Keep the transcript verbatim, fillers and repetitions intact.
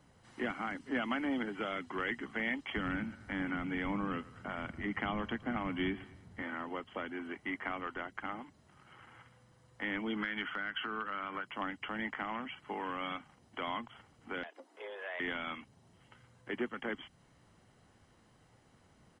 Yeah, hi. Yeah, my name is uh, Greg Van Kuren, and I'm the owner of uh, eCollar Technologies, and our website is e collar dot com. And we manufacture uh, electronic training collars for uh, dogs that a, um, a different type of